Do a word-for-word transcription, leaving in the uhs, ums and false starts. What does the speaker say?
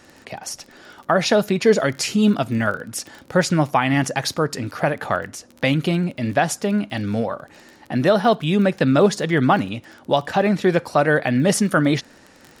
Our show features our team of nerds, personal finance experts in credit cards, banking, investing, and more. And they'll help you make the most of your money while cutting through the clutter and misinformation.